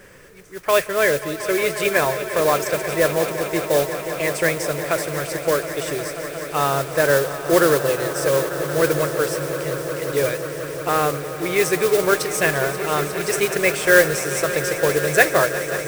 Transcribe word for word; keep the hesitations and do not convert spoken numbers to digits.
You're probably familiar with it. So we use Gmail for a lot of stuff because we have multiple people answering some customer support issues uh, that are order related. So more than one person can, can do it. Um, we use the Google Merchant Center. Um, we just need to make sure, and this is something supported in Zencaart,